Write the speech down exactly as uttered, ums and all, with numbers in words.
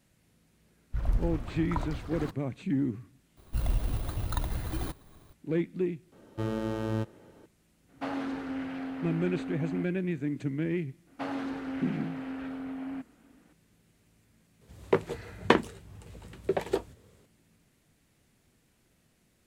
Oh, Jesus, what about you? Lately, my ministry hasn't meant anything to me.